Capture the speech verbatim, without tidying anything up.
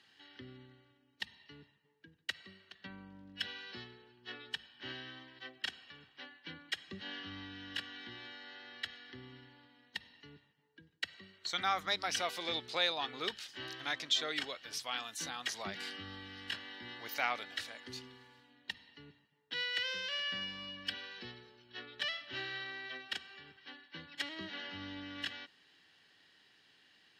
So now I've made myself a little play-along loop, and I can show you what this violin sounds like without an effect.